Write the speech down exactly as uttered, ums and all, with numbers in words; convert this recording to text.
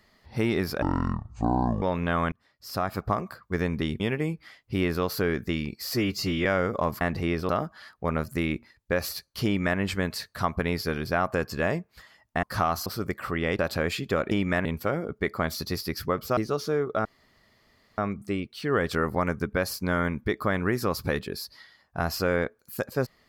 He is a very well-known cypherpunk within the community. He is also the C T O of, and he is also one of the best key management companies that is out there today. And Cast also the creator Satoshi dot eManinfo, a Bitcoin statistics website. He's also uh, um, the curator of one of the best-known Bitcoin resource pages. Uh, so th- first